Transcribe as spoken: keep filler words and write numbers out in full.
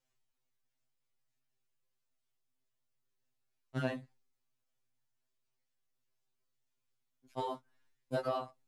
はい。あ、なんか、